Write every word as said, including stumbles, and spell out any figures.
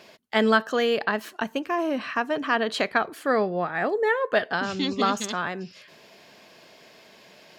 And luckily, I've I think I haven't had a checkup for a while now, but um, last time